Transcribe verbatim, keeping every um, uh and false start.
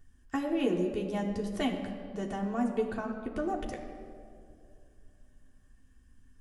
I really began to think that I might become epileptic.